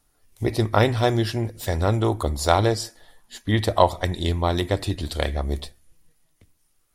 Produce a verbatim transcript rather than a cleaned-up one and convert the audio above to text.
Mit dem Einheimischen Fernando González spielte auch ein ehemaliger Titelträger mit.